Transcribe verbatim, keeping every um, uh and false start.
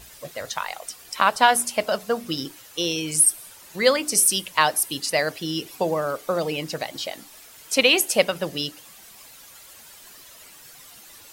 with their child. Tata's tip of the week is really to seek out speech therapy for early intervention. Today's tip of the week